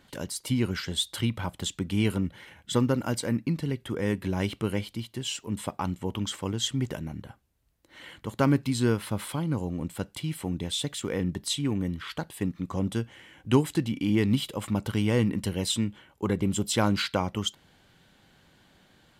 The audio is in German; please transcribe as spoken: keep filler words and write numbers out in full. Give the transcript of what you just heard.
als tierisches, triebhaftes Begehren, sondern als ein intellektuell gleichberechtigtes und verantwortungsvolles Miteinander. Doch damit diese Verfeinerung und Vertiefung der sexuellen Beziehungen stattfinden konnte, durfte die Ehe nicht auf materiellen Interessen oder dem sozialen Status